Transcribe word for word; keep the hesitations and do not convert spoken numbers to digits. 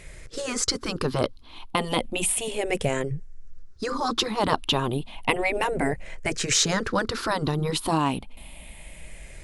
He is to think of it, and let me see him again. You hold your head up, Johnny, and remember that you shan't want a friend on your side.